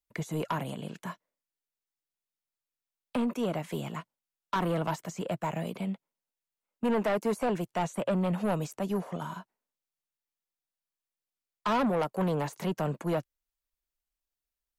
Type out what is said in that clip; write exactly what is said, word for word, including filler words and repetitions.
kysyi Arielilta. En tiedä vielä, Ariel vastasi epäröiden. Minun täytyy selvittää se ennen huomista juhlaa. Aamulla kuningas Triton pujotti